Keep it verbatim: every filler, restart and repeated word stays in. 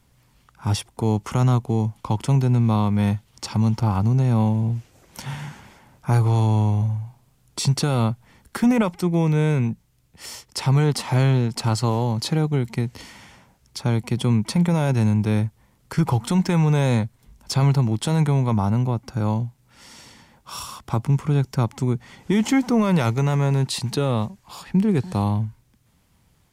아쉽고 불안하고 걱정되는 마음에 잠은 더 안 오네요. 아이고, 진짜 큰일 앞두고는 잠을 잘 자서 체력을 이렇게 잘 이렇게 좀 챙겨놔야 되는데 그 걱정 때문에 잠을 더 못 자는 경우가 많은 것 같아요. 하, 바쁜 프로젝트 앞두고 일주일 동안 야근하면은 진짜 하, 힘들겠다.